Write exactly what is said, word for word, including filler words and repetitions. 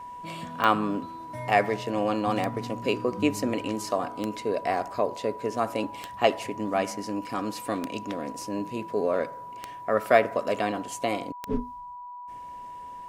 um, Aboriginal and non-Aboriginal people. It gives them an insight into our culture, because I think hatred and racism comes from ignorance, and people are, are afraid of what they don't understand.